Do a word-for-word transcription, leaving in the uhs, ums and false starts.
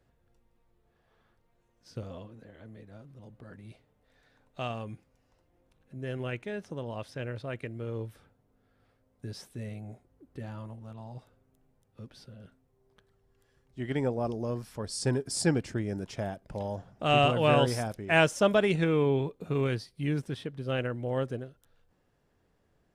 So there, I made a little birdie. Um, and then like it's a little off center, so I can move this thing down a little. Oops. Uh, You're getting a lot of love for symmetry in the chat, Paul. People uh, are well, very happy. As somebody who who has used the Ship Designer more than